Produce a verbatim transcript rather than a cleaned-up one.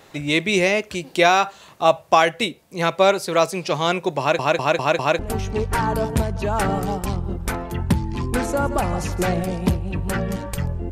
ये भी है कि क्या पार्टी यहाँ पर शिवराज सिंह चौहान को बाहर बाहर बाहर बाहर बाहर